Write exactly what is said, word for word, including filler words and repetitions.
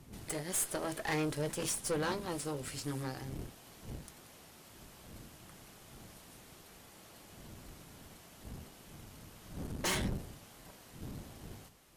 Der Rest dauert eindeutig zu lang, also rufe ich nochmal an.